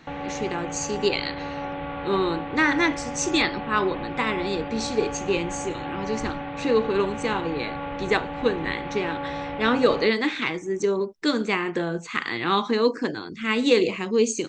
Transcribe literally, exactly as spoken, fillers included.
睡到七点。嗯，那那七点的话，我们大人也必须得七点醒，然后就想睡个回笼觉也比较困难这样。然后有的人的孩子就更加的惨，然后很有可能他夜里还会醒，